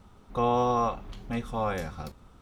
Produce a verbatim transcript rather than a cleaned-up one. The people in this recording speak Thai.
ก็ไม่ค่อยอะครับ